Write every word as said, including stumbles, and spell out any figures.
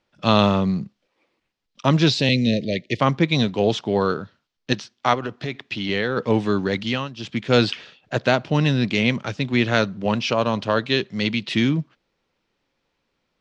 Um, I'm just saying that, like, if I'm picking a goal scorer, it's I would have picked Pierre over Reguilón just because at that point in the game, I think we had had one shot on target, maybe two.